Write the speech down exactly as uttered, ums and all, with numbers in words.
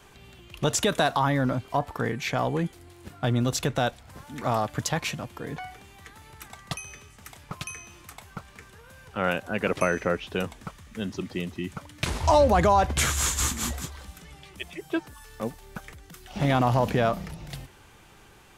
Let's get that iron upgrade, shall we? I mean, let's get that uh, protection upgrade. Alright, I got a fire charge too. And some T N T. Oh my god! Did you just... Oh. Hang on, I'll help you out.